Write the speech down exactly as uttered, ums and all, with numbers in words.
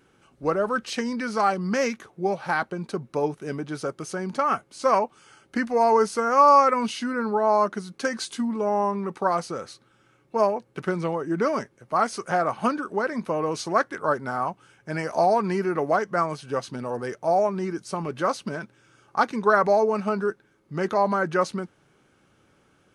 whatever changes I make will happen to both images at the same time. So people always say, oh, I don't shoot in RAW because it takes too long to process. Well, depends on what you're doing. If I had one hundred wedding photos selected right now and they all needed a white balance adjustment or they all needed some adjustment, I can grab all one hundred, make all my adjustments,